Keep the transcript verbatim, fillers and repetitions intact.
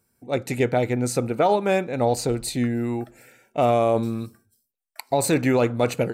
like to get back into some development and also to um, also do like much better